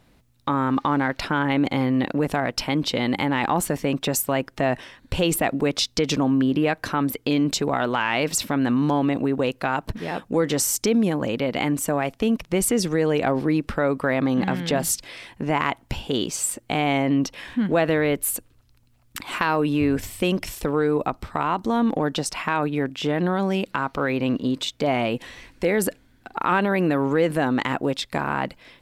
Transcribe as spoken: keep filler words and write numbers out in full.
um, on our time and with our attention. And I also think just like the pace at which digital media comes into our lives from the moment we wake up, yep. we're just stimulated. And so I think this is really a reprogramming mm. of just that pace. And hmm. whether it's how you think through a problem or just how you're generally operating each day, there's honoring the rhythm at which God